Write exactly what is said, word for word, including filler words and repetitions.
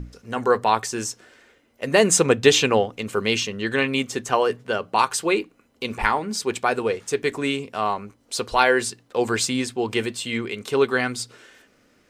number of boxes, and then some additional information. You're going to need to tell it the box weight in pounds, which, by the way, typically um, suppliers overseas will give it to you in kilograms.